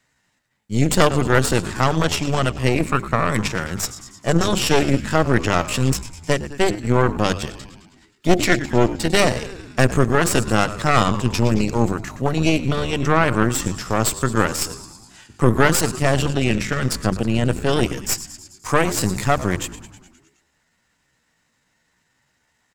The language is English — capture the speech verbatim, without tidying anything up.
You tell Progressive how much you want to pay for car insurance, and they'll show you coverage options that fit your budget. Get your quote today at Progressive dot com to join the over twenty-eight million drivers who trust Progressive. Progressive Casualty Insurance Company and Affiliates. Price and coverage